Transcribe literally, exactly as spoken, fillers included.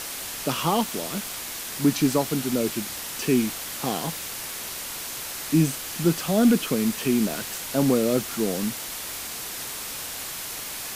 The half-life, which is often denoted T half, is the time between T max and where I've drawn